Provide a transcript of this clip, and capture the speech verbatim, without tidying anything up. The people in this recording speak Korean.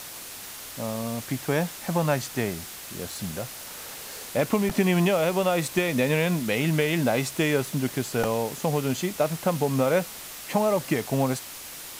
어, 빅토의 Have a Nice Day 였습니다. 애플미트님은요, Have a Nice Day, 내년에는 매일매일 나이스 데이였으면 좋겠어요. 송호준 씨, 따뜻한 봄날에 평화롭게 공원에서